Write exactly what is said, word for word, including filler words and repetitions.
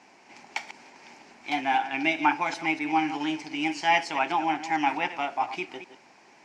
And uh, I may, my horse may be wanting to lean to the inside, so I don't want to turn my whip up. I'll keep it